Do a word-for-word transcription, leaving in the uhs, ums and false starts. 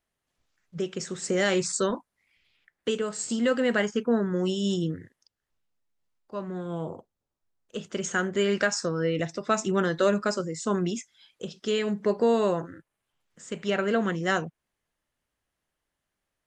de que suceda eso, pero sí lo que me parece como muy como estresante del caso de Last of Us y bueno, de todos los casos de zombies, es que un poco se pierde la humanidad.